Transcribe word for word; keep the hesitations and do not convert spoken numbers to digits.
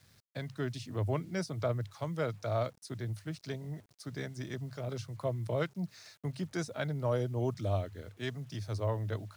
endgültig überwunden ist. Und damit kommen wir da zu den Flüchtlingen, zu denen Sie eben gerade schon kommen wollten. Nun gibt es eine neue Notlage, eben die Versorgung der